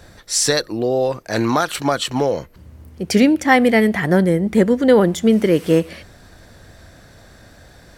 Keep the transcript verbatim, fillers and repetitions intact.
set law, and much, much more. 드림타임이라는 단어는 대부분의 원주민들에게